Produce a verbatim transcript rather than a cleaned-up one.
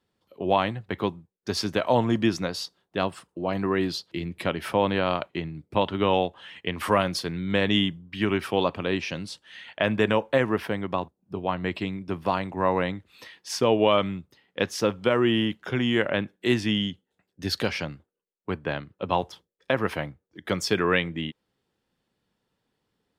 wine, because this is the only business. They have wineries in California, in Portugal, in France, in many beautiful appellations. And they know everything about the winemaking, the vine growing. So um, it's a very clear and easy discussion with them about everything, considering the